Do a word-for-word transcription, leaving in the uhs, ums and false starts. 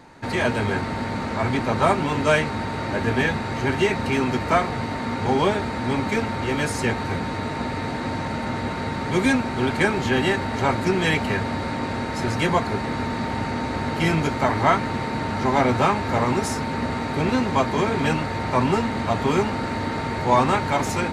Әдеме орбитадан мындай әдеме жерде кыйындыктар болуы мүмкін емес секті. Бүгін үлкен және жарқын мереке. Сізге бақыт. Кыйындыктарға жоғарыдан қараңыз, күннің батуы мен таңның атуын қуана қарсы